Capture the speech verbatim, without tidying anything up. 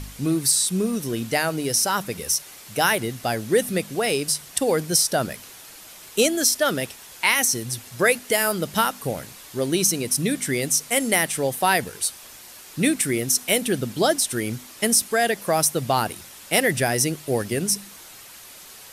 moves smoothly down the esophagus, guided by rhythmic waves toward the stomach. In the stomach, acids break down the popcorn, releasing its nutrients and natural fibers. Nutrients enter the bloodstream and spread across the body, energizing organs